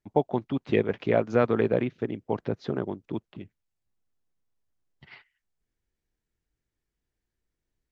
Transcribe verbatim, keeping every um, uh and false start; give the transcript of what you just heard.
un po' con tutti, eh, perché ha alzato le tariffe di importazione con tutti.